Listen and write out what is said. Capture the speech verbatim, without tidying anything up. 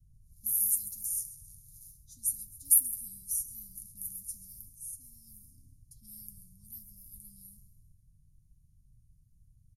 because I just, she said, just in case, um, if I want to go outside or tan or whatever, I don't know.